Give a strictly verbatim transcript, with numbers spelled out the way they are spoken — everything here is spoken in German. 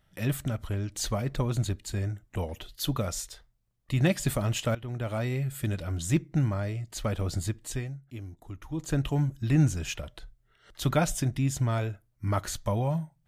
elften April zweitausendsiebzehn dort zu Gast. Die nächste Veranstaltung der Reihe findet am siebten Mai zweitausendsiebzehn im Kulturzentrum Linse statt. Zu Gast sind diesmal Max Bauer